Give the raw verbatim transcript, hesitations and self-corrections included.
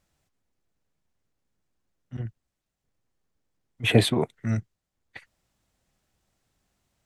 مم. مش هيسوق. مم.